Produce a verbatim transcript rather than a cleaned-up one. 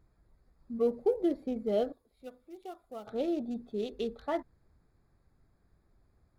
Beaucoup de ses œuvres furent plusieurs fois rééditées et traduites.